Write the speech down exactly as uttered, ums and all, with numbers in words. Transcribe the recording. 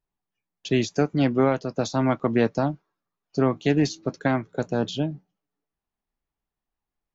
"Czy istotnie była to ta sama kobieta, którą kiedyś spotkałem w katedrze?"